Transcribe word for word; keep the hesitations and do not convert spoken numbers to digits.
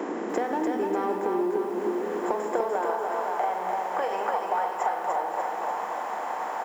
Jalan Limau Purut, Hostel La, and Guilin Combined Temple.